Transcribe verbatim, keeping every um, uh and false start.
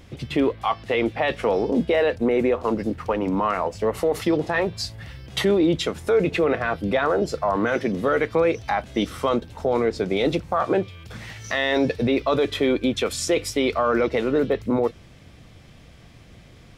fifty-two octane petrol will get it maybe one hundred twenty miles. There are four fuel tanks, two each of thirty-two and a half gallons are mounted vertically at the front corners of the engine compartment, and the other two each of sixty are located a little bit more